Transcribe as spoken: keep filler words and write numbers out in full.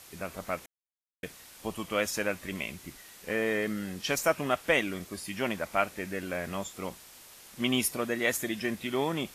e d'altra parte potuto essere altrimenti. Ehm, c'è stato un appello in questi giorni da parte del nostro Ministro degli Esteri Gentiloni